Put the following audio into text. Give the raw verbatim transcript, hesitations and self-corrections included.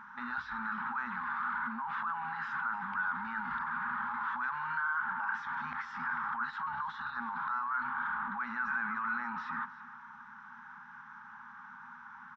Ellas en el cuello. No fue un estrangulamiento, fue una asfixia. Por eso no se le notaban huellas de violencia.